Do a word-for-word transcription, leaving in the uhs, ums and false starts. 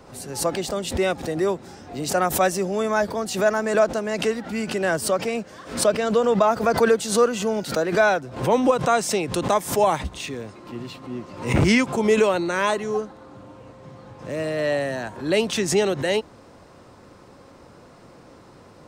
É só questão de tempo, entendeu? A gente tá na fase ruim, mas quando estiver na melhor também é aquele pique, né? Só quem, só quem andou no barco vai colher o tesouro junto, tá ligado? Vamos botar assim, tu tá forte. Aqueles piques. Rico, milionário, é, lentezinha no dente.